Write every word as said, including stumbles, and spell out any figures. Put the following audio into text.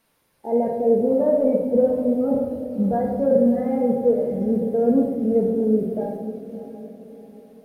A la caiguda del Pròmnos va tornar al territori republicà.